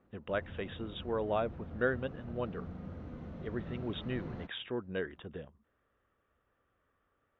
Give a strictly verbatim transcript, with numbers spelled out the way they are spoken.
Their black faces were alive with merriment and wonder. Everything was new and extraordinary to them.